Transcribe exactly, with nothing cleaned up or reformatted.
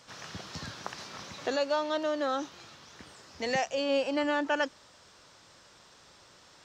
Talagang ano no, nila, eh, inano talag